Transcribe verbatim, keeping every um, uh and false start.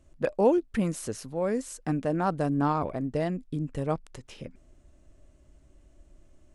the old prince's voice and another now and then interrupted him.